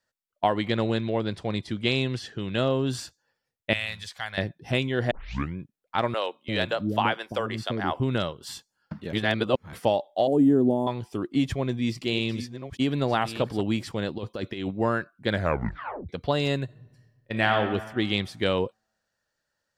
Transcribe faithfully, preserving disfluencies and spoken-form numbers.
Are we going to win more than twenty-two games? Who knows? And just kind of hang your head. I don't know. You end up five and thirty somehow. Who knows? Yeah. You're going to fall all year long through each one of these games. Even the last couple of weeks when it looked like they weren't going to have the play in. And now with three games to go,